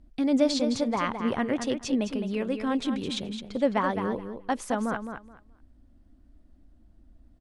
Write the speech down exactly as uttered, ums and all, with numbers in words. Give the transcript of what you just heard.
In addition to that, we undertake to make a yearly contribution to the value of SOMA.